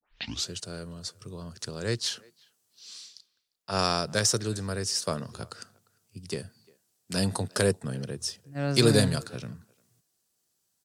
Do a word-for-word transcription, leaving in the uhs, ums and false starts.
ne znam šta je moja supruga vama htjela reći. A daj sad ljudima reci stvarno kako i gdje. Daj im konkretno im reci. Ili da im ja kažem.